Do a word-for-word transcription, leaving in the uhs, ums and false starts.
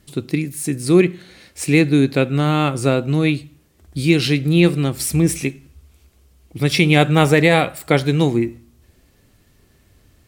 что тридцать зорь следует одна за одной ежедневно, в смысле значение одна заря в каждый новый